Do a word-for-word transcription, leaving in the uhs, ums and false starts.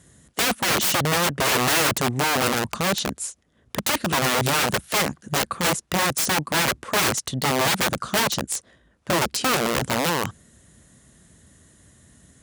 Therefore, it should not be allowed to rule in our conscience, particularly in view of the fact that Christ paid so great a price to deliver the conscience from the tyranny of the law.